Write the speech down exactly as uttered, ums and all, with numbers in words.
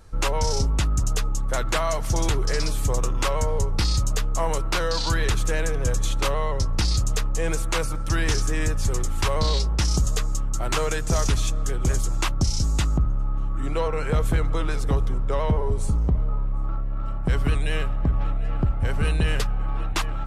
Oh, got dog food and it's for the low. I'm a thoroughbred standing at the store. Inexpensive threads here to the floor. I know they talking shit, but listen. You know the F M bullets go through doors. F N N, F N N.